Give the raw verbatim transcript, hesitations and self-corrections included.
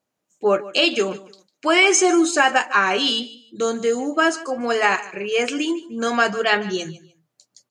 Por ello, puede ser usada ahí donde uvas como la Riesling no maduran bien.